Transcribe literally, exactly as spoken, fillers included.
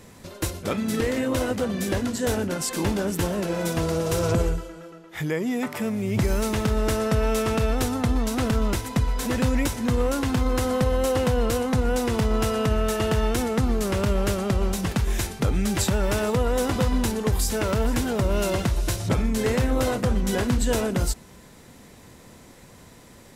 بمليوة بملنجا ناس كوناز دارا حلايا كميقات نروريت نوان بمتاوى بمرخصارا بمليوة بملنجا ناس